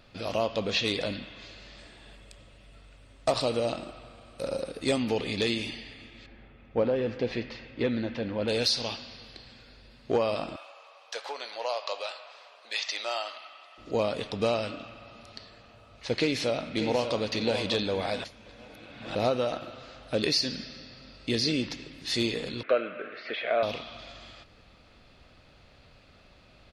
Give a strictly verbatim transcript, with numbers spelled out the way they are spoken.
إذا راقب شيئا أخذ ينظر إليه ولا يلتفت يمنة ولا يسرى، وتكون المراقبة باهتمام وإقبال، فكيف بمراقبة الله جل وعلا؟ فهذا الاسم يزيد في القلب استشعار